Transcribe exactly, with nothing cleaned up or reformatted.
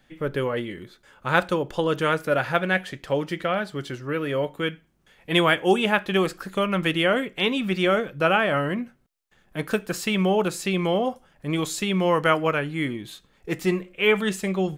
do I use? I have to apologize that I haven't actually told you guys, which is really awkward. Anyway, all you have to do is click on a video, any video that I own, and click the see more to see more, and you'll see more about what I use. It's in every single